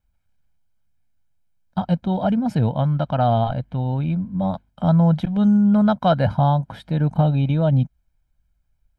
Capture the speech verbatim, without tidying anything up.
あ、えっと、ありますよ。あの、だから、えっと、今、あの、自分の中で把握してる限りは、日